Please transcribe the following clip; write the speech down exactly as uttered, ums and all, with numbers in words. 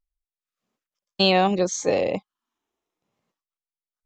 Mío, yo sé.